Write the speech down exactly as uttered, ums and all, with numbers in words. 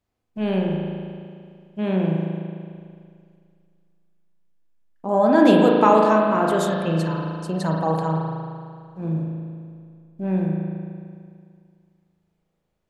嗯嗯。哦，那你会煲汤吗？就是平常经常煲汤。嗯嗯